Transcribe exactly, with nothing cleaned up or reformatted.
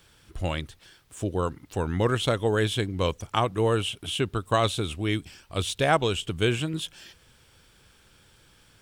point for for motorcycle racing, both outdoors, supercross, as we establish divisions.